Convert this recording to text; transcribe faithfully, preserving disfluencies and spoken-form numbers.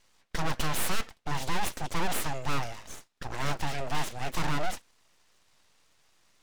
Como que el S A T nos va a explicar en sandalias, como en otros lenguajes mediterráneos,